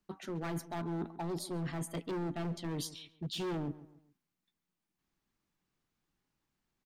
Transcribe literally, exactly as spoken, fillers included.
Doctor Wisebottom also has the inventor's gene.